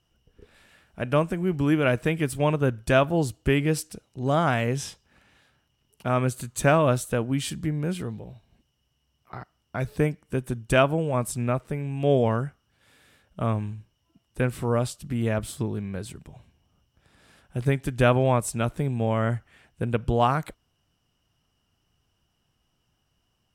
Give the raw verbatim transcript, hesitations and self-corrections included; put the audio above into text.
I don't think we believe it. I think it's one of the devil's biggest lies um, is to tell us that we should be miserable. I, I think that the devil wants nothing more um, than for us to be absolutely miserable. I think the devil wants nothing more than to block